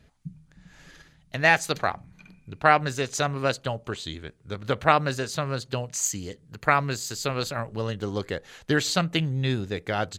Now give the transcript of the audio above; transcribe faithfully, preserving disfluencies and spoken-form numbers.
And that's the problem. The problem is that some of us don't perceive it. The, the problem is that some of us don't see it. The problem is that some of us aren't willing to look at it. There's something new that God's